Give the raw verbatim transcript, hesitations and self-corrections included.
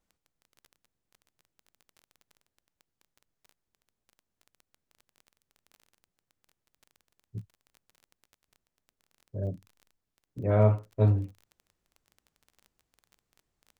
Ja, ja, dann